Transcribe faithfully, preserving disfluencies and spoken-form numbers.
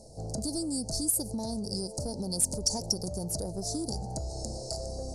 giving you peace of mind that your equipment is protected against overheating.